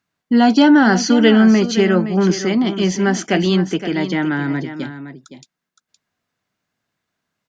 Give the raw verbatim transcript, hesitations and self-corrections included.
La llama azul en un mechero Bunsen es más caliente que la llama amarilla.